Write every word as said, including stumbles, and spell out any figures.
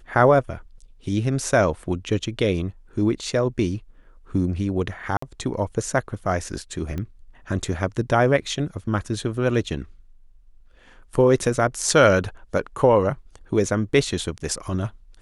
However, he himself will judge again who it shall be whom he would have to offer sacrifices to him, and to have the direction of matters of religion. For it is absurd that Korah, who is ambitious of this honour,